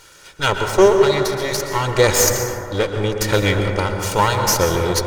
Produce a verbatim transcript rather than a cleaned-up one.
Now, before I introduce our guest, let me tell you about Flying Solos